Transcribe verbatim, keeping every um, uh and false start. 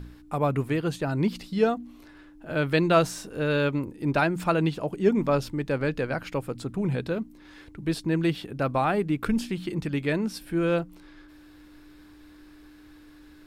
Aber du wärst ja nicht hier, äh, wenn das äh, in deinem Falle nicht auch irgendwas mit der Welt der Werkstoffe zu tun hätte. Du bist nämlich dabei, die künstliche Intelligenz für